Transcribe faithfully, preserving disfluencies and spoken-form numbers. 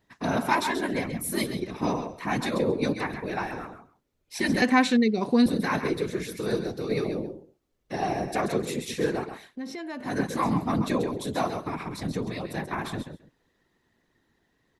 呃，发生了两次以后，他就又改回来了。现在他是那个荤素搭配，就是所有的都有，呃，照着去吃了。那现在他的状况，就我知道的话，好像就没有再发生。